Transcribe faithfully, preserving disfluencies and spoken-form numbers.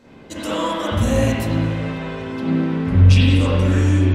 Dans ma tête, j'y vois plus.